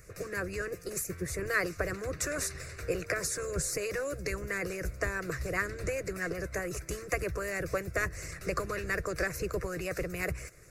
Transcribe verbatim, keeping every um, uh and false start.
Un avión institucional, para muchos el caso cero de una alerta más grande, de una alerta distinta que puede dar cuenta de cómo el narcotráfico podría permear